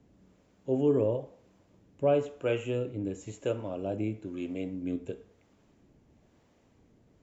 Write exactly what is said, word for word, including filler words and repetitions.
overall price pressure in the system are likely to remain muted